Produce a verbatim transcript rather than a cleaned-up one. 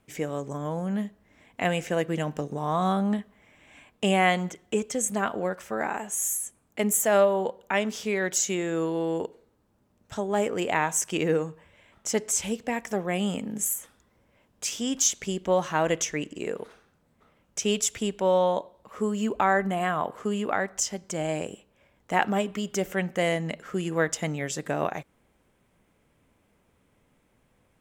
We feel alone and we feel like we don't belong. And it does not work for us. And so I'm here to politely ask you to take back the reins. Teach people how to treat you. Teach people who you are now, who you are today. That might be different than who you were ten years ago. I